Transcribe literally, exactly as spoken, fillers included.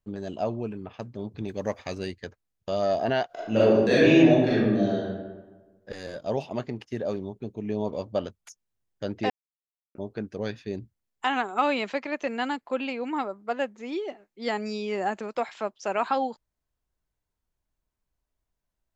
من الاول ان حد ممكن يجرب حاجه زي كده. فانا لو قدامي ممكن آه، اروح اماكن كتير قوي، ممكن كل يوم ابقى في بلد. فانت ممكن تروحي فين؟ انا اه هي فكرة ان انا كل يوم هبقى في بلد دي، يعني هتبقى تحفة بصراحة.